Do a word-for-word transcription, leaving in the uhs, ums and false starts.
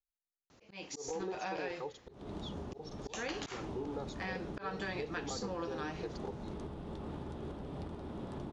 it makes number zero zero three, um, but I'm doing it much smaller than I had